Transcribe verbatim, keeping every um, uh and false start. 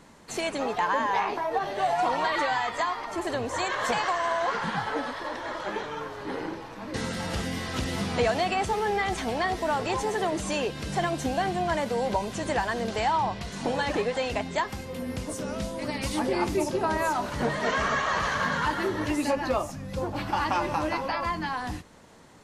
취해줍니다. 정말 좋아하죠? 최수종 씨 최고! 네, 연예계에 소문난 장난꾸러기 최수종 씨. 촬영 중간중간에도 멈추질 않았는데요. 정말 개그쟁이 같죠? 아니, 앞에 키워요. 아들 부르셨죠? 아들 노래 따라나.